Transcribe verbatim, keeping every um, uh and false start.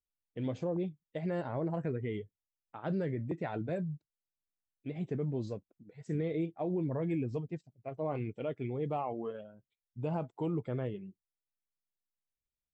المشروع جه، احنا عملنا حركه ذكيه. قعدنا جدتي على الباب، ناحيه الباب بالظبط، بحيث ان هي ايه، اول ما الراجل الظابط يفتح، انت عارف طبعا طريقك لنويبع ودهب كله كماين.